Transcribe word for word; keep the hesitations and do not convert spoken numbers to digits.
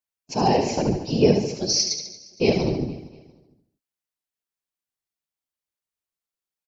Weil von Gier frisst Irren.